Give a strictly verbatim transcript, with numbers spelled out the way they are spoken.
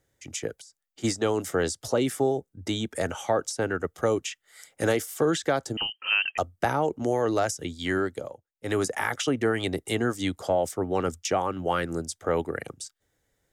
relationships. He's known for his playful, deep, and heart-centered approach, and I first got to meet him about more or less a year ago, and it was actually during an interview call for one of John Wineland's programs.